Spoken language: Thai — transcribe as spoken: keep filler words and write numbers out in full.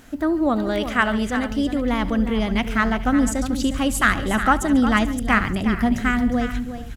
ไม่ต้องห่วงเลยค่ะเรามีเจ้าหน้าที่ดูแลบนเรือนะคะแล้วก็มีเสื้อชูชีพให้ใส่แล้วก็จะมีไลฟ์การ์ดเนี่ยอยู่ข้างๆด้วยค่ะ